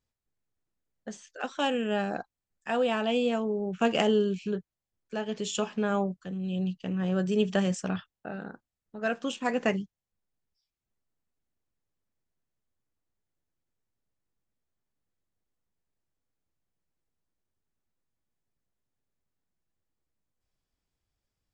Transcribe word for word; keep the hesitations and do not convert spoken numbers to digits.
بس اتأخر قوي عليا، وفجأة ال- اتلغت الشحنة، وكان يعني كان هيوديني في داهية صراحة، ف ما جربتوش في حاجة تانية.